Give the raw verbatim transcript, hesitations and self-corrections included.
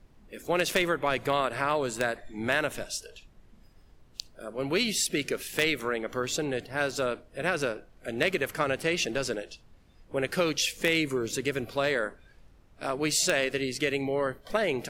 If one is favored by God, how is that manifested? Uh, when we speak of favoring a person, it has a it has a, a negative connotation, doesn't it? When a coach favors a given player, uh, we say that he's getting more playing